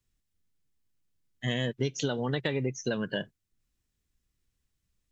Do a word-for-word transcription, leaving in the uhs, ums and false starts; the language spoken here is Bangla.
হ্যাঁ, দেখছিলাম অনেক আগে দেখছিলাম এটা।